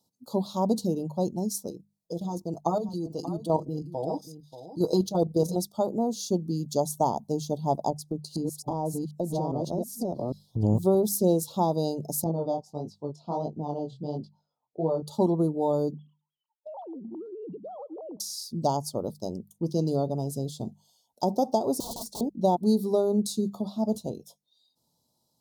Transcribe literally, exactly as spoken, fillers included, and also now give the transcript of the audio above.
cohabitating quite nicely. It has been argued that you don't need both. Your H R business partner should be just that. They should have expertise as a generalist versus having a center of excellence for talent management or total reward, that sort of thing within the organization. I thought that was interesting that we've learned to cohabitate.